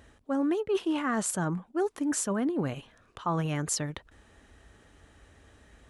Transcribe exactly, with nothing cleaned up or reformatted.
Well, maybe he has some. We'll think so anyway, Polly answered.